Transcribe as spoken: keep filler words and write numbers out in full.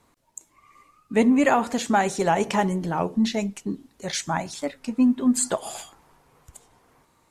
Wenn wir auch der Schmeichelei keinen Glauben schenken, der Schmeichler gewinnt uns doch.